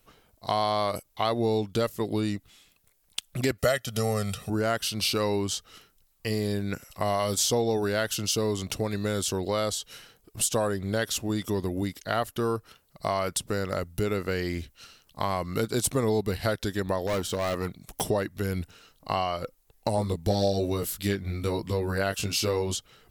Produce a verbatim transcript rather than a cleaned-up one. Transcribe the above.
uh, I will definitely get back to doing reaction shows in uh, solo reaction shows in twenty minutes or less starting next week or the week after. Uh, it's been a bit of a, um, it, it's been a little bit hectic in my life, so I haven't quite been uh, on the ball with getting the, the reaction shows